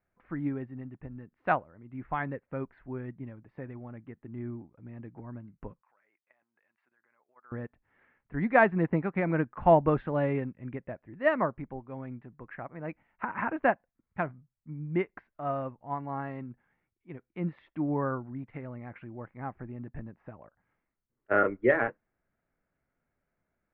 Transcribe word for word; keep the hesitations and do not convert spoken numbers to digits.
for you as an independent seller? I mean, do you find that folks would, you know, say they want to get the new Amanda Gorman book, right? And, and so they're going to order it through you guys, and they think, okay, I'm going to call Beausoleil and, and get that through them, or are people going to bookshop? I mean, like, how, how does that kind of mix of online, you know, in-store retailing actually working out for the independent seller? Um, yeah.